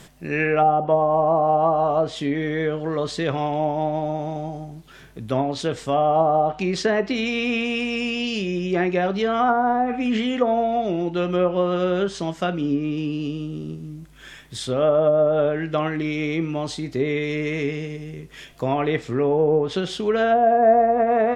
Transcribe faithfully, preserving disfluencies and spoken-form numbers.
Là-bas sur l'océan, dans ce phare qui scintille, un gardien vigilant demeure sans famille. Seul dans l'immensité, quand les flots se soulèvent,